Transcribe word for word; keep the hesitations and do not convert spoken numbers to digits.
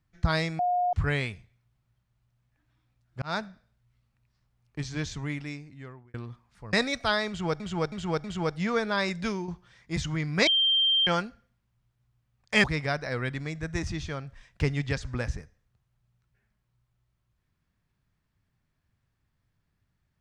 time pray, God, is this really your will for me? Many times, what, what, what, what you and I do is we make a decision, and okay, God, I already made the decision. Can you just bless it?